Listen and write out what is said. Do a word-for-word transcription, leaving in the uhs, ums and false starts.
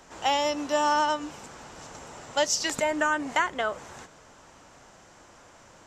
And um, let's just end on that note.